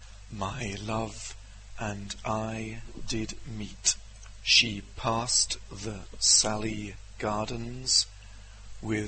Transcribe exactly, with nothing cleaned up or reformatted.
My love and I did meet. She passed the Sally Gardens with